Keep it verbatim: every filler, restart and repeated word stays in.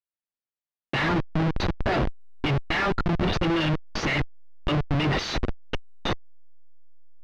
It now comes to the